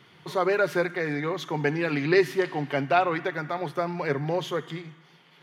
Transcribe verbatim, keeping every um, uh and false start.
saber acerca de Dios, con venir a la iglesia, con cantar. Ahorita cantamos tan hermoso aquí.